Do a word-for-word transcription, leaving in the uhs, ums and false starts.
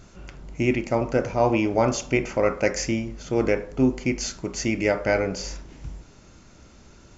he recounted how he once paid for A taxi so that two kids could see their parents